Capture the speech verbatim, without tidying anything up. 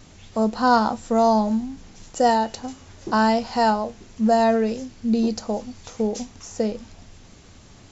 apart from that, I have very little to say.